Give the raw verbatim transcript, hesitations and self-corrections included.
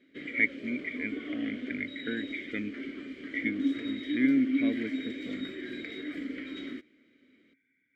techniques and songs and encourage them to resume public performances.